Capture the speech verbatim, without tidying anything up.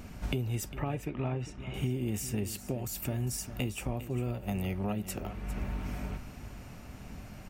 In his private life, he is a sports fan, a traveler, and a writer.